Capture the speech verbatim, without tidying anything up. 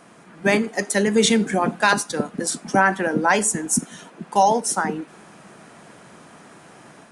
When a television broadcaster is granted a license, a call sign